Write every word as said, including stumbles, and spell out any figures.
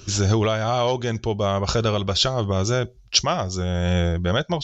זה אולי העוגן פה בחדר הלבשה, ובזה, תשמע, זה באמת מרשים.